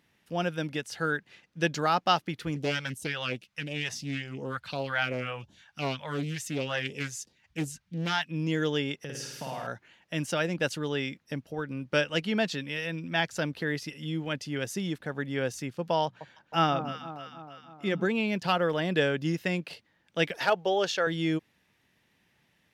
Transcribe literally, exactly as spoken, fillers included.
if one of them gets hurt, the drop off between them and say like an A S U or a Colorado um, or a U C L A is is not nearly as far. And so I think that's really important. But like you mentioned, and Max, I'm curious, you went to U S C, you've covered U S C football. Um, uh, you know, bringing in Todd Orlando, do you think, like, how bullish are you